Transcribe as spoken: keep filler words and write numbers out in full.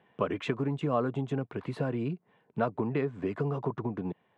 పరీక్ష గురించి ఆలోచించిన ప్రతిసారి నా గుండె వేగంగా కొట్టుకుంటుంది.